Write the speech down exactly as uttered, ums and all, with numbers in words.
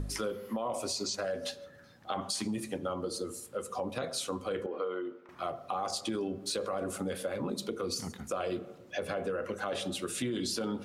that my office has had um, significant numbers of, of contacts from people who uh, are still separated from their families because okay. they have had their applications refused. And